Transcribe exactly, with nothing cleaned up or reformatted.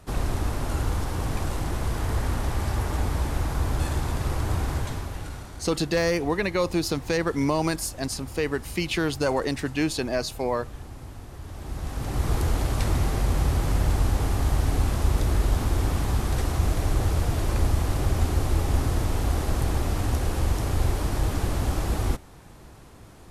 So today, we're going to go through some favorite moments and some favorite features that were introduced in S four.